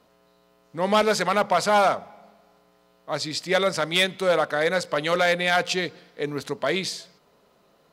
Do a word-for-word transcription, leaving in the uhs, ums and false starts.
No más la semana pasada asistí al lanzamiento de la cadena española N H en nuestro país.